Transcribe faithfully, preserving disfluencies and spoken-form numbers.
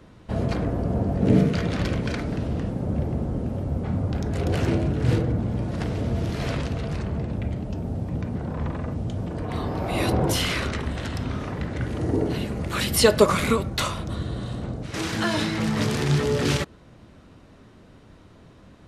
Poliziotto corrotto.